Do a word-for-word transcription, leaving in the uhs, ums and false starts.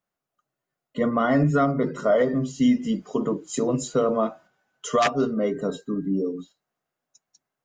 Gemeinsam betreiben sie die Produktionsfirma Troublemaker Studios.